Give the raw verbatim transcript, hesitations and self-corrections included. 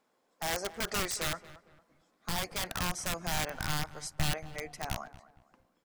As a producer, Hyken also had an eye for spotting new talent.